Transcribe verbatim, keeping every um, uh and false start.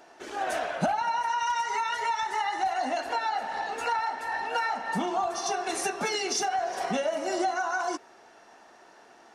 我是 Mitsubishi。